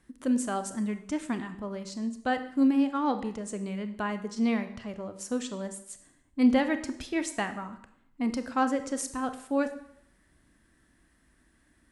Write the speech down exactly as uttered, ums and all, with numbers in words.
themselves under different appellations, but who may all be designated by the generic title of socialists, endeavored to pierce that rock and to cause it to spout forth